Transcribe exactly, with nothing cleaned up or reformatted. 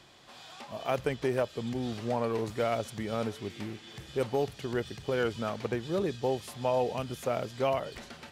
I think they have to move one of those guys, to be honest with you. They're both terrific players now, but they're really both small, undersized guards.